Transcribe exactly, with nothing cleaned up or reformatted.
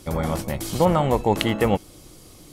思いますね。どんな音楽を聴いても